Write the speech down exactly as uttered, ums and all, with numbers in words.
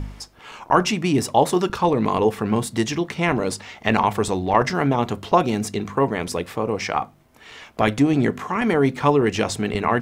R G B is also the color model for most digital cameras and offers a larger amount of plugins in programs like Photoshop. By doing your primary color adjustment in R G B,